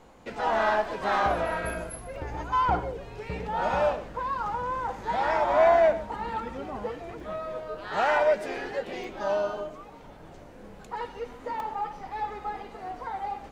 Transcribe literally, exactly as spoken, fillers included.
At the tower. Power, power, power to the people. Thank you so much, everybody, for your time.